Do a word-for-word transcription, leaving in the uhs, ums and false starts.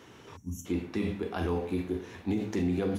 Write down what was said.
उसके दिव्य अलौकिक नित्य नियम